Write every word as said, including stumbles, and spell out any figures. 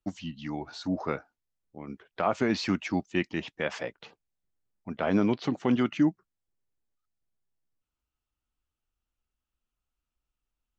Videosuche. Und dafür ist YouTube wirklich perfekt. Und deine Nutzung von YouTube?